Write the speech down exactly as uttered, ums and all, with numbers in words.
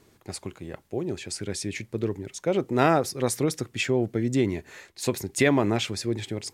насколько я понял, сейчас Ира себе чуть подробнее расскажет, на расстройствах пищевого поведения. Собственно, тема нашего сегодняшнего